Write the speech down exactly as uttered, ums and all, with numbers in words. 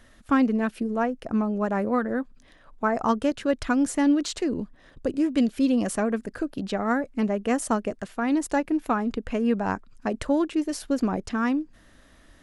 find enough you like among what I order, why, I'll get you a tongue sandwich too. But you've been feeding us out of the cookie jar, and I guess I'll get the finest I can find to pay you back. I told you this was my time."